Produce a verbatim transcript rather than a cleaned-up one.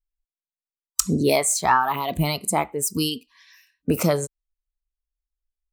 Yes, child, I had a panic attack this week because